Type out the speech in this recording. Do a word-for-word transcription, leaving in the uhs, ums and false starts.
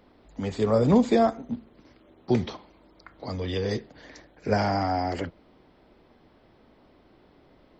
Me hicieron la denuncia, punto. Cuando llegué la